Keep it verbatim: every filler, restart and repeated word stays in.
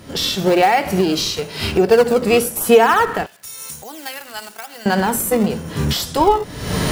швыряет вещи. И вот этот вот весь театр, он, наверное, направлен на нас самих. Что